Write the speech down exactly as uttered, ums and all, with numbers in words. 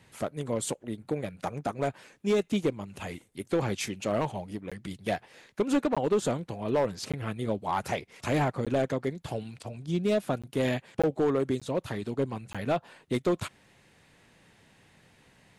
罰呢個熟練工人等等咧，呢一啲嘅問題亦都係存在喺行業裏邊嘅。咁所以今日我都想同阿 Lawrence 傾下呢個話題，睇下佢咧究竟同唔同意呢一份嘅報告裏邊所提到嘅問題啦，亦都